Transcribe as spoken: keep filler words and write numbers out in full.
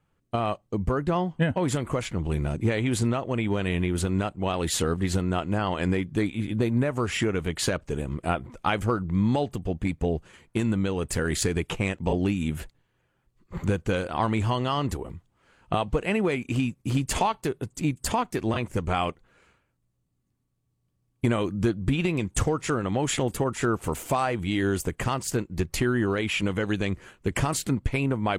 Uh, Bergdahl? Yeah. Oh, he's unquestionably a nut. Yeah, he was a nut when he went in. He was a nut while he served. He's a nut now. And they, they, they never should have accepted him. Uh, I've heard multiple people in the military say they can't believe that the Army hung on to him. Uh, but anyway, he, he talked he talked at length about, you know, the beating and torture and emotional torture for five years, the constant deterioration of everything, the constant pain of my